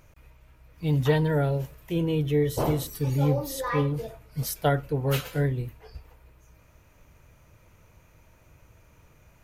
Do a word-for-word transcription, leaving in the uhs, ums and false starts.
In general, teenagers used to leave school and start to work early.